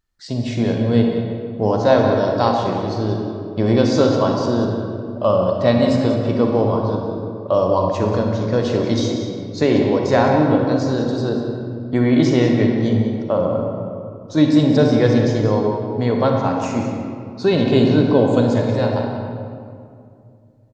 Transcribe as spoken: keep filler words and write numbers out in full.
兴趣了，因为我在我的大学就是有一个社团是呃 tennis 跟 pickleball 嘛，就是呃网球跟皮克球一起，所以我加入了，但是就是由于一些原因，呃最近这几个星期都没有办法去，所以你可以就是跟我分享一下它。